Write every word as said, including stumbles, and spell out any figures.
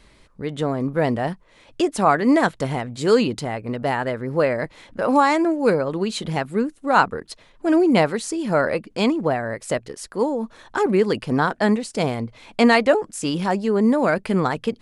rejoined Brenda. "It's hard enough to have Julia tagging about everywhere, but why in the world we should have Ruth Roberts when we never see her anywhere except at school, I really cannot understand, and I don't see how you and Nora can like it